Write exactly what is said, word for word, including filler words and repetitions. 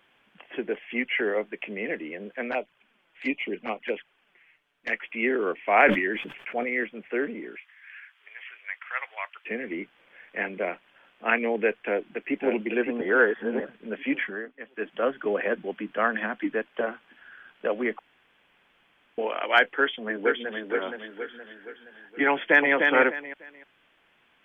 to the future of the community. And, and that future is not just next year or five years, it's twenty years and thirty years. I mean, this is an incredible opportunity. And uh, I know that uh, the people who will be living here in the, in the future, if this does go ahead, will be darn happy that uh, that we. Well, I personally witnessed, uh, you know, standing outside of